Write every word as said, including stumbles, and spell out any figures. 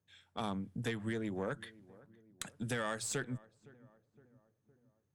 Um, they really work. There are certain